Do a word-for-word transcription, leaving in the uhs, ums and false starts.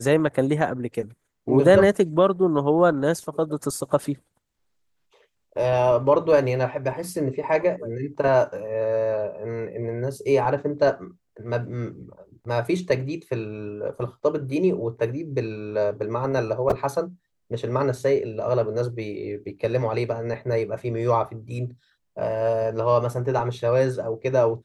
زي ما كان ليها قبل كده. وده بالظبط. ناتج برضو ان هو الناس فقدت الثقة فيه. آه برضو يعني انا بحب احس ان في حاجه ان انت آه ان, إن الناس ايه عارف انت ما, ما فيش تجديد في ال- في الخطاب الديني، والتجديد بال بالمعنى اللي هو الحسن، مش المعنى السيء اللي اغلب الناس بي بيتكلموا عليه بقى، ان احنا يبقى في ميوعه في الدين، آه اللي هو مثلا تدعم الشواذ او كده،